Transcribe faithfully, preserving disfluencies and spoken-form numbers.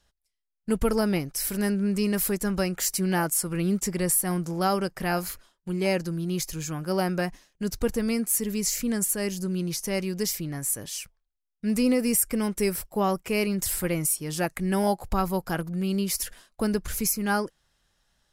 No Parlamento, Fernando Medina foi também questionado sobre a integração de Laura Cravo, mulher do ministro João Galamba, no Departamento de Serviços Financeiros do Ministério das Finanças. Medina disse que não teve qualquer interferência, já que não ocupava o cargo de ministro quando a profissional